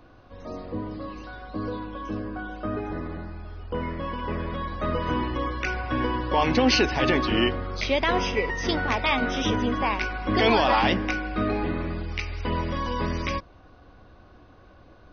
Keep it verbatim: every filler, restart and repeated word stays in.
广州市财政局学党史庆华诞知识竞赛，跟我来。